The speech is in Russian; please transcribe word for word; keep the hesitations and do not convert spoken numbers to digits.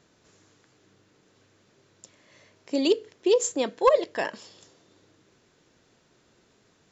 клип песня полька